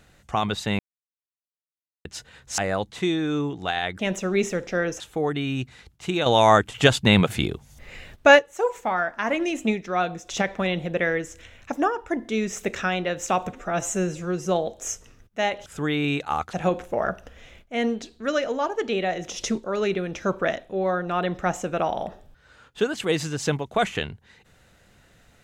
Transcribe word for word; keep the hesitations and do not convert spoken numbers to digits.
promising. It's I L two, L A G, cancer researchers, forty, T L R, to just name a few. But so far, adding these new drugs to checkpoint inhibitors have not produced the kind of stop the presses results that three ox had hoped for. And really, a lot of the data is just too early to interpret or not impressive at all. So this raises a simple question.